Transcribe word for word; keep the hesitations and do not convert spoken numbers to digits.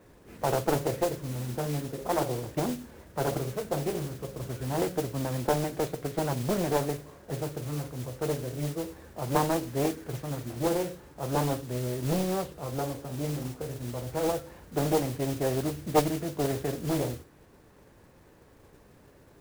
para proteger fundamentalmente a la población, para proteger también a nuestros profesionales, pero fundamentalmente a esas personas vulnerables, a esas personas con factores de riesgo. Hablamos de personas mayores, hablamos de niños, hablamos también de mujeres embarazadas, donde la incidencia de gripe puede ser muy alta.